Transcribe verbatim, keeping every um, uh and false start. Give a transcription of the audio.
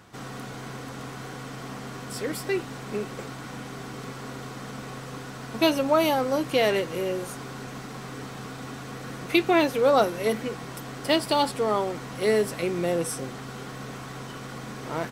Seriously? Because the way I look at it is, people have to realize it, testosterone is a medicine.